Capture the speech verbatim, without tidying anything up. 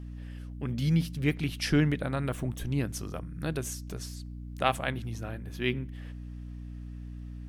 und die nicht wirklich schön miteinander funktionieren zusammen. Ne? Das, das darf eigentlich nicht sein. Deswegen